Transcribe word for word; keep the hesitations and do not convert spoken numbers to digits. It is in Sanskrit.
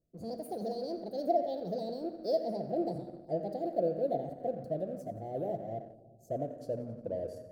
भारतस्य महिलानां प्रतिनिधिरूपेण महिलानाम् एकः वृन्दः औपचारिकरूपेण राष्ट्रध्वजं सभायाः समक्षं प्रास्